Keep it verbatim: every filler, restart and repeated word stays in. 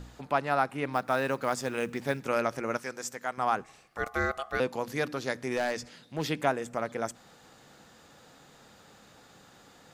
Un pañal aquí en Matadero, que va a ser el epicentro de la celebración de este carnaval, de conciertos y actividades musicales para que las